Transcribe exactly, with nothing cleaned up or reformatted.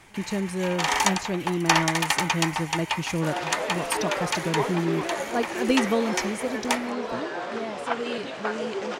in terms of answering emails, in terms of making sure that what stock has to go to who? Like, are these volunteers that are doing all of that? Yeah, so we, we